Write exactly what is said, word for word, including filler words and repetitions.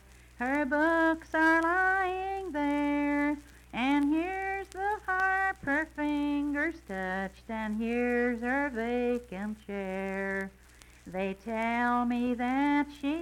Her books are lying there, and here's the harp her fingers touched, and here's her vacant chair. They tell me that she